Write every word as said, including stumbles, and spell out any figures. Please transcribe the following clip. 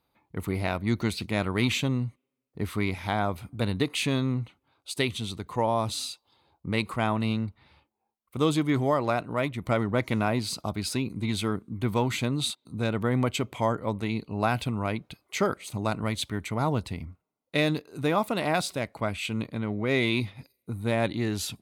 if we have Eucharistic adoration, if we have benediction, Stations of the Cross, May crowning. For those of you who are Latin Rite, you probably recognize, obviously, these are devotions that are very much a part of the Latin Rite Church, the Latin Rite spirituality. And they often ask that question in a way that is